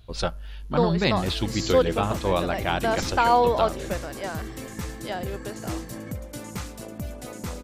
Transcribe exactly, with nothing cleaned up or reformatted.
Ma no, non venne not. subito so elevato alla like, carica sacerdotale. Yeah. Yeah, European style.